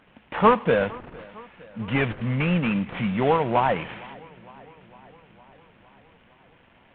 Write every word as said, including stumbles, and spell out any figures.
Purpose gives meaning to your life.